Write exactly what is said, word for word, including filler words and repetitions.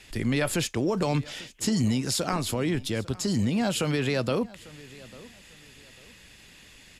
Men jag förstår de tidning, så ansvariga utgivare på tidningar som vill reda upp